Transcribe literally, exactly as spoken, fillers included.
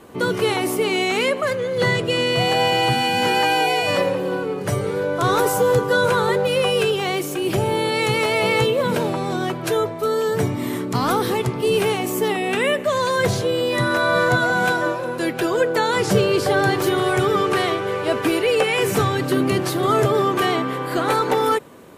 तो कैसे मन लगे आंसू कहानी ऐसी है यहाँ चुप आहट की है सरगोशियाँ तो टूटा शीशा जोड़ूं मैं या फिर ये सोचूं कि छोड़ूं